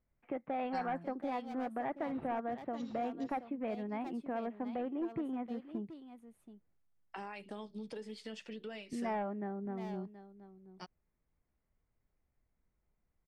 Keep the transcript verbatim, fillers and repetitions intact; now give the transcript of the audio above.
Que eu tenho, tá. Elas são criadas no laboratório, então elas são bem em cativeiro, né? Então elas são bem limpinhas, assim. Ah, então não transmite nenhum tipo de doença? Não, não, não, não, não, não, não.